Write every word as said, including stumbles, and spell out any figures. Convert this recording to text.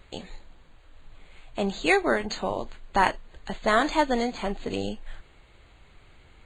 And here we're told that a sound has an intensity